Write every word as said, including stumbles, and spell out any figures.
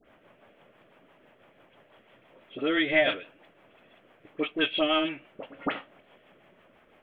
So there you have it. Put this on,